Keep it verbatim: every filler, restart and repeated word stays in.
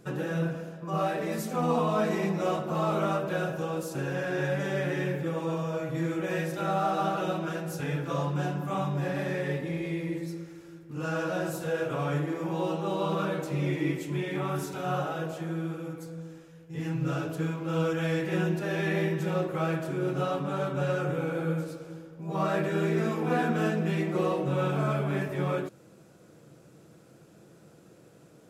death, by destroying the power of death, O Savior. You raised Adam and saved all men from Hades. Blessed are you, O Lord, teach me your statutes. In the tomb the radiant angel cried to the myrrh-bearers, why do you women mingle myrrh with your